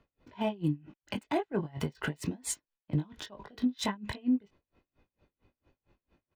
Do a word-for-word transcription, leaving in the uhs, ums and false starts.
Pain. It's everywhere this Christmas, in our chocolate and champagne